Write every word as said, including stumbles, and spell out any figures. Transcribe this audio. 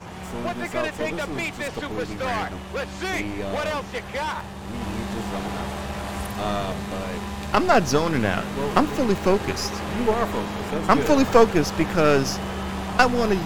What's it gonna take to beat this superstar? Let's see we, uh, what else you got. We, we just zoning out. Uh, but I'm not zoning out. Well, I'm fully focused. You are focused. That's I'm good. fully focused because I want to